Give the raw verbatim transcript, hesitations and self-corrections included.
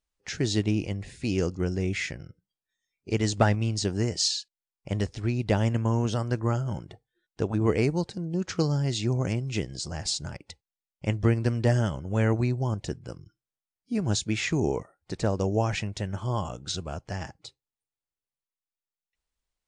electricity and field relation. It is by means of this and the three dynamos on the ground that we were able to neutralize your engines last night and bring them down where we wanted them. You must be sure to tell the Washington hogs about that."